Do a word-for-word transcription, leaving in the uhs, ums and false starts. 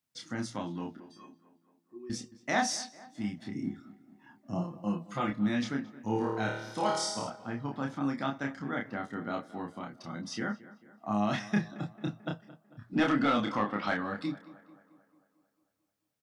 Francois Lopez, who is S V P of, of Product Management over at ThoughtSpot. I hope I finally got that correct after about four or five times here. Uh, never good on the corporate hierarchy.